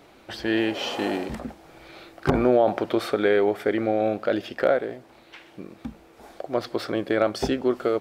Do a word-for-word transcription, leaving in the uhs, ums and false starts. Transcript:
Și că nu am putut să le oferim o calificare. Cum am spus înainte, eram sigur că